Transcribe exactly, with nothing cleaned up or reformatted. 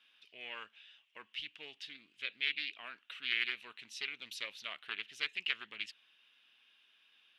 or or people to that maybe aren't creative or consider themselves not creative, because I think everybody's